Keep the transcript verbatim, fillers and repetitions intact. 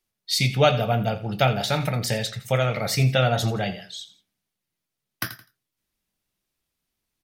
Situat davant del portal de Sant Francesc, fora del recinte de les muralles.